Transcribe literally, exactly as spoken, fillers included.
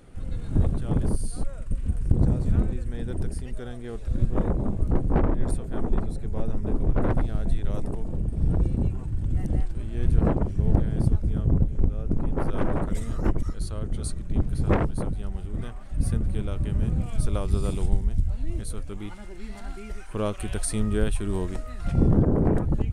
चालीस पचास फैमिलीज़ में इधर तकसीम करेंगे और तकरीबन डेढ़ सौ फैमिलीज़ उसके बाद हमने कवर करनी है आज ही रात को। तो ये जो लोग हैं इस वक्त यहाँ अपनी इमदाद के इंतज़ार में खड़े हैं। एस आर ट्रस्ट की टीम के साथ हम इस वक्त यहाँ मौजूद हैं। सिंध के इलाके में सैलाबज़दा लोगों में इस वक्त अभी खुराक की तकसीम जो है शुरू होगी।